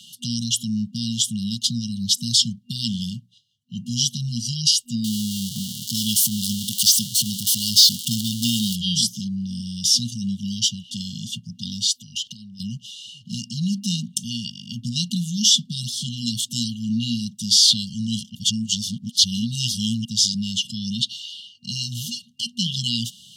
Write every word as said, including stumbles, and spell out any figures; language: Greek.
τώρα στον πάλι στον Αλέξανδρο Αναστάσιο πάλι, ο οποίος ήταν ο γιος του περίφημου δημοτικού της μεταφράση του Βελίνου στην σύγχρονη γλώσσα και έχει αποτελέσει το σκάνδαλο, είναι ότι επειδή ακριβώς υπάρχει όλη αυτή η αγωνία της ομογένειας της νέας χώρας, δεν καταγράφει